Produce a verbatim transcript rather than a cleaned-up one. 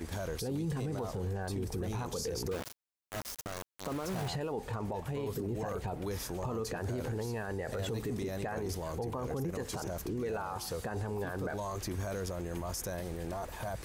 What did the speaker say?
และยิ่งทำให้บทสนทนามีคุณภาพกว่าเดิมด้วยต่อมาก็คือใช้ระบบทำบอกให้เป็นนิสัยครับเพราะโดยการที่พนักงานเนี่ยประชุมติดๆกันองค์กรควรที่จะจัดเวลาการทำงานแบบ